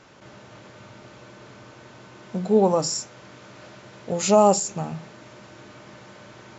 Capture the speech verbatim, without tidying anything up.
голос ужасно